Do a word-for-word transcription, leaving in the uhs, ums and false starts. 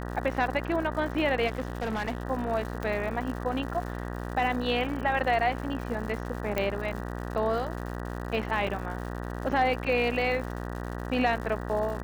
A pesar de que uno consideraría que Superman es como el superhéroe más icónico, para mí él, la verdadera definición de superhéroe en todo es Iron Man. O sea, de que él es filántropo,